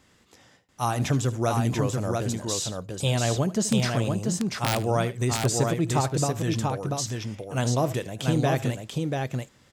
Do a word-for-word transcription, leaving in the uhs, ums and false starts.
Uh, in terms of revenue, uh, in growth, terms of in revenue growth in our business. And I went to some and training, I went to some training uh, where I, they specifically uh, where I, talked, they specifically about, talked about vision boards. And I loved it. And I came and back and I came back and I